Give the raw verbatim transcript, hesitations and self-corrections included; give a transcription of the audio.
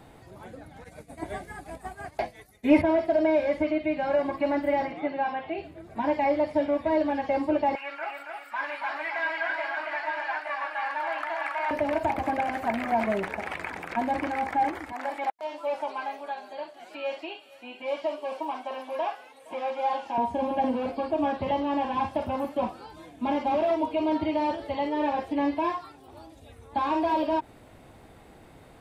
ఈ సంవత్సరమే ఏసీడీపీ గౌరవ ముఖ్యమంత్రి గారు ఇచ్చింది కాబట్టి మనకు ఐదు లక్షల రూపాయలు మన టెంపుల్ తప్పకుండా మనకు అన్ని అనుభవిస్తాం. అందరికీ నమస్కారం. అందరికీ కోసం మనం కూడా అందరం కృషి చేసి ఈ దేశం కోసం అందరం కూడా సేవ చేయాల్సిన అవసరం ఉందని కోరుకుంటూ మన తెలంగాణ రాష్ట్ర ప్రభుత్వం మన గౌరవ ముఖ్యమంత్రి గారు తెలంగాణ వచ్చినాక తాండాలుగా